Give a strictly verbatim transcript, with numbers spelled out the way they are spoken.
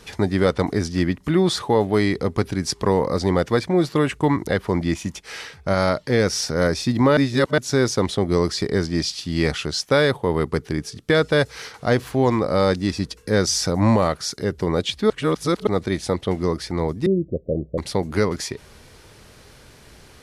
на девятом эс девять плюс, Huawei пи тридцать про занимает восьмую строчку, айфон десять эс седьмая позиция, Samsung Galaxy эс десять и шестая, Huawei пи тридцать пятая, айфон десять эс Max это на четвертом, на третьем Samsung Galaxy Note девять, Samsung Galaxy